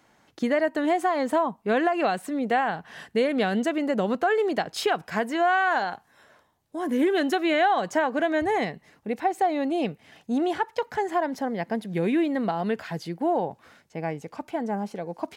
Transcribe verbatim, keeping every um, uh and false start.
기다렸던 회사에서 연락이 왔습니다. 내일 면접인데 너무 떨립니다. 취업 가져와. 와, 내일 면접이에요. 자, 그러면은 우리 팔사이오님 이미 합격한 사람처럼 약간 좀 여유 있는 마음을 가지고 제가 이제 커피 한잔 하시라고 커피